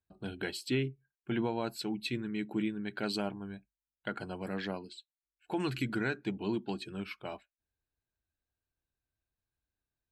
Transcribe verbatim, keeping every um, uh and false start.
гостей, полюбоваться утиными и куриными казармами, как она выражалась. В комнатке Гретты был и платяной шкаф.